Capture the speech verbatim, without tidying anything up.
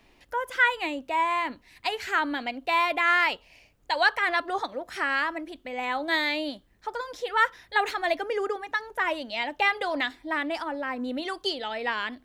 ก็ใช่ไงแก้มไอ้คำอ่ะมันแก้ได้แต่ว่าการรับรู้ของลูกค้ามันผิดไปแล้วไงเขาก็ต้องคิดว่าเราทำอะไรก็ไม่รู้ดูไม่ตั้งใจอย่างเงี้ยแล้วแก้มดูนะร้านในออนไลน์มีไม่รู้กี่ร้อยร้าน